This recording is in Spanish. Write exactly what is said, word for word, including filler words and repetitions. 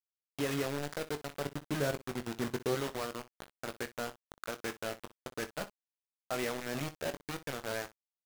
y había una carpeta particular, porque yo siempre todo lo guardo, carpeta, carpeta, carpeta, había una lista que no sabía